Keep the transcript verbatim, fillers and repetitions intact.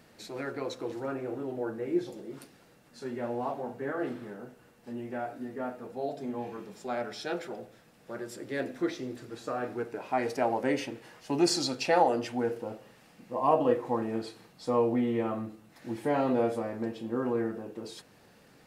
So there it goes, goes running a little more nasally. So you got a lot more bearing here, and you got you got the vaulting over the flatter central, but it's again pushing to the side with the highest elevation. So this is a challenge with the, the oblate corneas. So we um, we found, as I mentioned earlier, that this